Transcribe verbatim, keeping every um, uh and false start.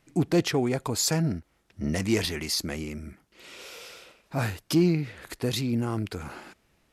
utečou jako sen, nevěřili jsme jim. A ti, kteří nám to